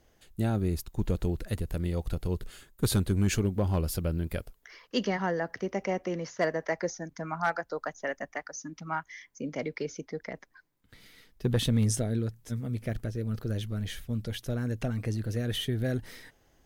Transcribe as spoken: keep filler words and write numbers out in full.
nyelvészt, kutatót, egyetemi oktatót. Köszöntünk műsorukban, hallasz-e bennünket? Igen, hallak titeket, én is szeretettel köszöntöm a hallgatókat, szeretettel köszöntöm az interjúkészítőket. Több esemény zajlott, ami Kárpátalja vonatkozásban is fontos talán, de talán kezdjük az elsővel.